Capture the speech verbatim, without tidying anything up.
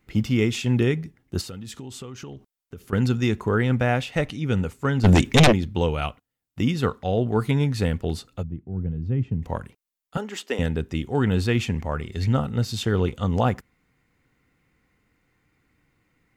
P T A Shindig, the Sunday School Social, the Friends of the Aquarium Bash, heck, even the Friends of the Enemies Blowout. These are all working examples of the organization party. Understand that the organization party is not necessarily unlike